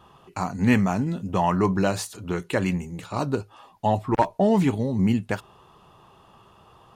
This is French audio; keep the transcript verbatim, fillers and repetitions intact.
à Neman, dans l'oblast de Kaliningrad, emploie environ mille personnes.